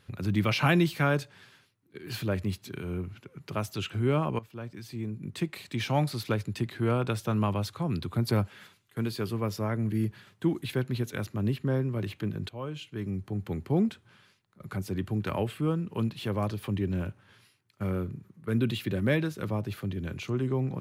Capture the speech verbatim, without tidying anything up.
Also die Wahrscheinlichkeit ist vielleicht nicht äh, drastisch höher, aber vielleicht ist sie ein Tick, die Chance ist vielleicht ein Tick höher, dass dann mal was kommt. Du könntest ja, könntest ja sowas sagen wie, du, ich werde mich jetzt erstmal nicht melden, weil ich bin enttäuscht wegen Punkt, Punkt, Punkt. Du kannst ja die Punkte aufführen und ich erwarte von dir eine, äh, wenn du dich wieder meldest, erwarte ich von dir eine Entschuldigung